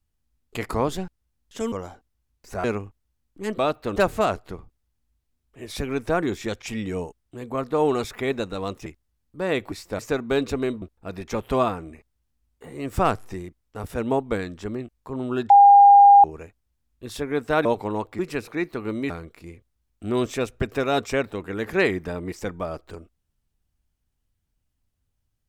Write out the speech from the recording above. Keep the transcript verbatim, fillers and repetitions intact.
Che cosa? Sono la... Zero. Niente fatto, t'ha fatto. Il segretario si accigliò e guardò una scheda davanti. Beh, questa mister Benjamin ha diciotto anni. E infatti, affermò Benjamin con un leggero. Il segretario con occhi. Qui c'è scritto che mi manchi. Non si aspetterà certo che le creda, mister Button.